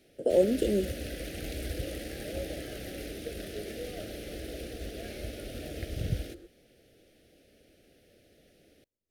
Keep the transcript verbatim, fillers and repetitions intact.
Có ổn chị nhỉ?